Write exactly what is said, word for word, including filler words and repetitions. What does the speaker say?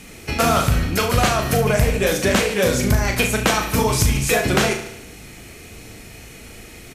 Uh, no love for the haters, the haters, man, cause I got floor seats at the lake.